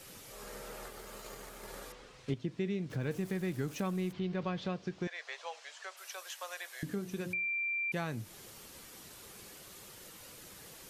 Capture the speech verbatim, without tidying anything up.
Ekiplerin Karatepe ve Gökçen mevkiinde başlattıkları beton büz köprü çalışmaları büyük ölçüde